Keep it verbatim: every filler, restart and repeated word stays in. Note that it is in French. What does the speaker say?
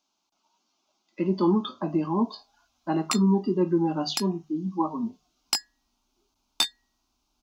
Elle est en outre adhérente à la Communauté d'agglomération du Pays voironnais.